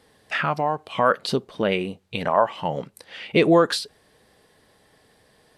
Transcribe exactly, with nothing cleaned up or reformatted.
have our part to play in our home. It works